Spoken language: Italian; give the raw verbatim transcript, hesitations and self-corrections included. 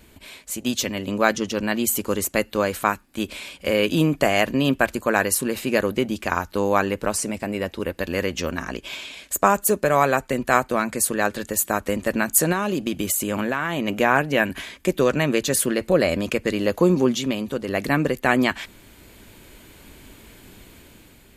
Si dice nel linguaggio giornalistico rispetto ai fatti eh, interni, in particolare sulle Figaro dedicato alle prossime candidature per le regionali. Spazio però all'attentato anche sulle altre testate internazionali, B B C Online, Guardian, che torna invece sulle polemiche per il coinvolgimento della Gran Bretagna